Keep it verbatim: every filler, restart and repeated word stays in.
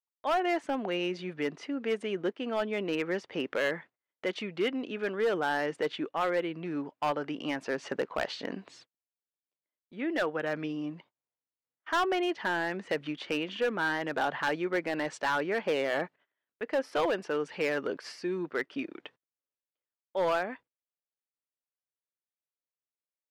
Are there some ways you've been too busy looking on your neighbor's paper that you didn't even realize that you already knew all of the answers to the questions? You know what I mean. How many times have you changed your mind about how you were going to style your hair because so-and-so's hair looks super cute? Or